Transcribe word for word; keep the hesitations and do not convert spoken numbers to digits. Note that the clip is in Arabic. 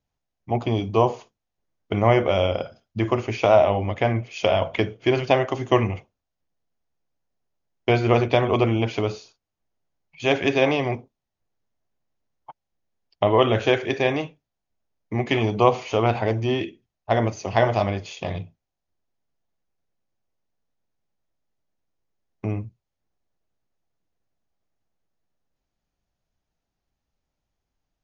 ممكن يتضاف ان هو يبقى ديكور في الشقه او مكان في الشقه او كده. في ناس بتعمل كوفي كورنر، في ناس دلوقتي بتعمل اوضه لللبس بس. شايف ايه تاني ممكن؟ ما بقول لك شايف ايه تاني ممكن يضاف شبه الحاجات دي، حاجه ما تس- حاجه ما اتعملتش يعني. مم.